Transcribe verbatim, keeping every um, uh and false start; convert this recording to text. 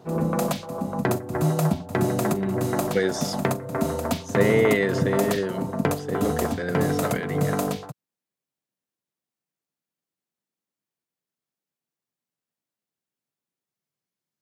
Pues sé, sé, sé lo que se debe saber y ya.